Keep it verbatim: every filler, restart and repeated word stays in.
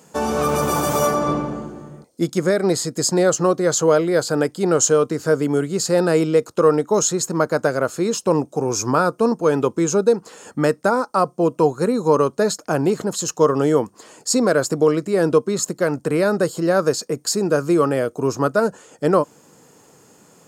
Η κυβέρνηση της Νέας Νότιας Ουαλίας ανακοίνωσε ότι θα δημιουργήσει ένα ηλεκτρονικό σύστημα καταγραφής των κρουσμάτων που εντοπίζονται μετά από το γρήγορο τεστ ανίχνευσης κορονοϊού. Σήμερα στην πολιτεία εντοπίστηκαν τριάντα χιλιάδες εξήντα δύο νέα κρούσματα, ενώ